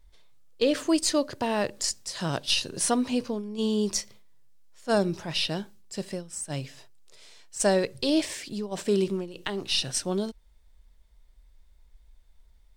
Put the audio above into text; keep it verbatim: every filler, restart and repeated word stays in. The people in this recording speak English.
If we talk about touch, some people need firm pressure to feel safe. So if you are feeling really anxious, one of the